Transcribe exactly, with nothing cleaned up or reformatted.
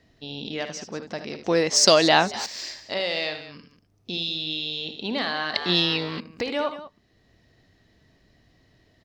y, y darse cuenta que puede sola. Eh, y, y nada, y, pero